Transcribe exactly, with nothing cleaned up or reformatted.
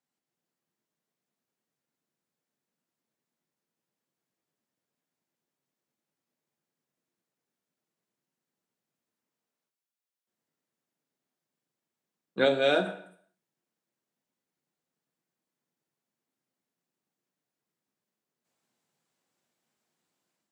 Aham.